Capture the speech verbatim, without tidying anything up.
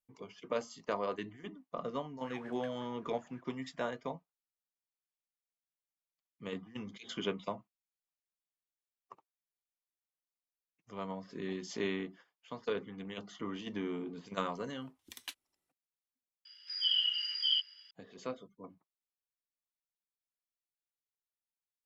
Bah, je sais pas si t'as regardé Dune, par exemple, dans les gros, grands films connus ces derniers temps. Mais Dune, qu'est-ce que j'aime ça. Vraiment, c'est, c'est, je pense que ça va être l'une des meilleures trilogies de, de ces dernières années, hein. Ouais, c'est ça, surtout, hein.